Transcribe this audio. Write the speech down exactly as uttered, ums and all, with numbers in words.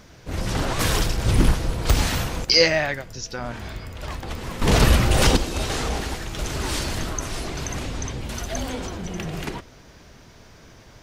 Yeah, I got this done.